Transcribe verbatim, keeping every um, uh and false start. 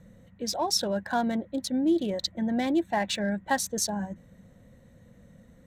is also a common intermediate in the manufacture of pesticides.